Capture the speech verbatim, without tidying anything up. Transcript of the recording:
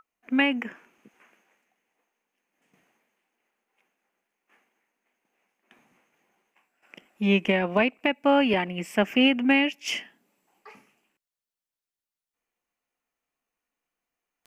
Meg. ये गया white paper यानी सफ़ेद मिर्च।